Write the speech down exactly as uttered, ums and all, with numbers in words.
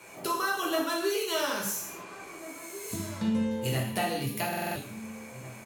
¡Tomamos las Malvinas! Era tal el escándalo